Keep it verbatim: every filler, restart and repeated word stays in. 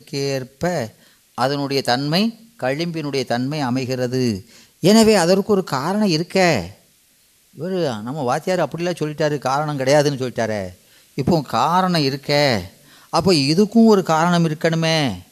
ஏற்ப அதனுடைய தன்மை களிம்பினுடைய தன்மை அமைகிறது. எனவே அதற்கு ஒரு காரணம் இருக்க. இவர் நம்ம வாத்தியார் அப்படிலாம் சொல்லிட்டாரு, காரணம் கிடையாதுன்னு சொல்லிட்டாரே. இப்போ காரணம் இருக்க, அப்போ இதுக்கும் ஒரு காரணம் இருக்கணுமே.